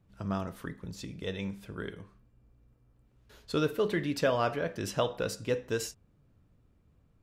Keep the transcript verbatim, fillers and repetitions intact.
amount of frequency getting through. So the filter detail object has helped us get this